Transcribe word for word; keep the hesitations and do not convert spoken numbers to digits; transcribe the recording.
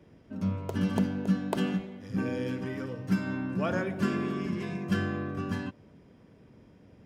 El río Guadalquivir